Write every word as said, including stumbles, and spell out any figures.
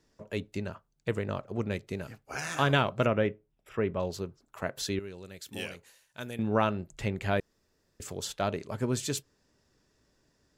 eat dinner every night. I wouldn't eat dinner. Yeah, wow. I know, but I'd eat three bowls of crap cereal the next morning yeah. and then run ten K before study. Like it was just